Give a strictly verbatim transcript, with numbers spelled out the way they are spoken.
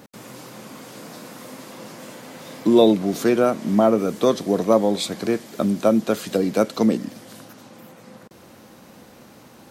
L'Albufera, mare de tots, guardava el secret amb tanta fidelitat com ell.